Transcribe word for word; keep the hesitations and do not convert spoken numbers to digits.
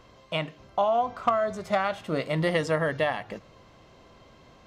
and all cards attached to it into his or her deck.